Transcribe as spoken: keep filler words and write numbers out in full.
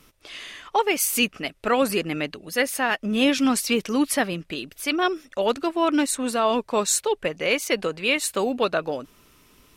Ove sitne, prozirne meduze sa nježno svjetlucavim pipcima odgovorne su za oko sto pedeset do dvjesto uboda godišnje.